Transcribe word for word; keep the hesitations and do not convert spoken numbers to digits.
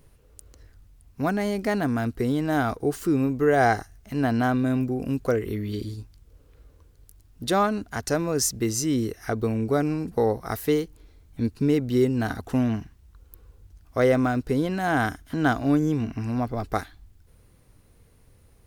Wɔn a wɔyɛ Ghana mampanyin a ofiri mu bere a Nana Mambu nkɔr awie yi. John Atta Mills bedzii abengua no wɔ afe mpem ebien na akron mu. Ɔyɛ mampanyin a na onyim nhoma papa.